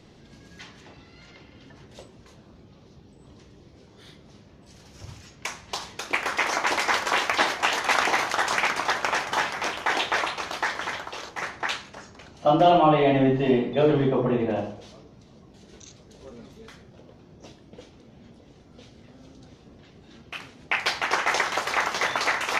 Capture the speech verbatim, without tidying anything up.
சந்தான மாலை அணிவித்து கௌரவிக்கப்படுகிறார்.